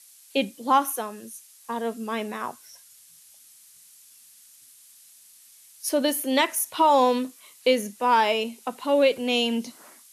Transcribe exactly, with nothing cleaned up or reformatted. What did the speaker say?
it blossoms out of my mouth. So this next poem is by a poet named